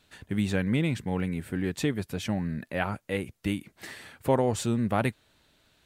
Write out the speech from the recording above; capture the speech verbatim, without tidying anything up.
Det viser en meningsmåling ifølge tv-stationen R A D. For et år siden var det